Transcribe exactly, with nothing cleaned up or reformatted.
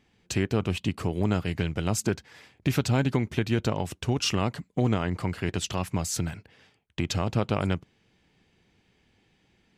Täter durch die Corona-Regeln belastet. Die Verteidigung plädierte auf Totschlag, ohne ein konkretes Strafmaß zu nennen. Die Tat hatte eine